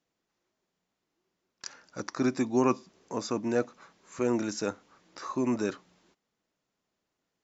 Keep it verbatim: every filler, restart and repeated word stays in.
открытый город особняк фэнгельса thunder